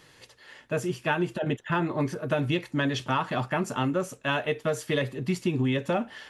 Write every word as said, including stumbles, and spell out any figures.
dass ich gar nicht damit kann und dann wirkt meine Sprache auch ganz anders, äh, etwas vielleicht distinguierter.